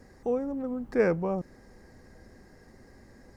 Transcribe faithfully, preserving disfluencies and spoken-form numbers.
โอ๊ยทำไมมันเจ็บอ่ะ